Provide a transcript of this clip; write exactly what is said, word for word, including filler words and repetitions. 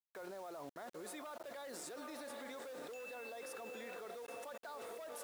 करने वाला हूँ मैं। तो इसी बात पे गाइस जल्दी से इस वीडियो पे दो हज़ार लाइक्स कंप्लीट कर दो फटाफट।